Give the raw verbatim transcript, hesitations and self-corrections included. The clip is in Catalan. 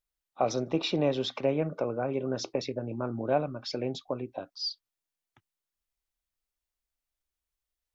Els antics xinesos creien que el gall era una espècie d'animal moral amb excel·lents qualitats.